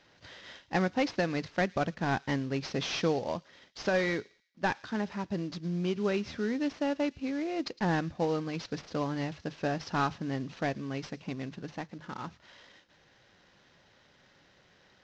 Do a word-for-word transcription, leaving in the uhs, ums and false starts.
and replaced them with Fred Boddicker and Lisa Shaw. So that kind of happened midway through the survey period. Um, Paul and Lisa were still on air for the first half, and then Fred and Lisa came in for the second half.